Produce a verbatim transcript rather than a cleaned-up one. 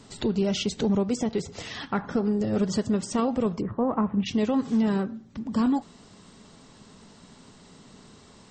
სტუდიაში სტუმრობისათვის. აქ როდესაც მე ვსაუბრობდი, ხო, აღნიშნე რომ გამო